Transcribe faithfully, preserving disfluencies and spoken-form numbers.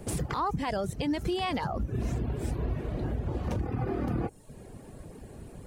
All pedals in the piano.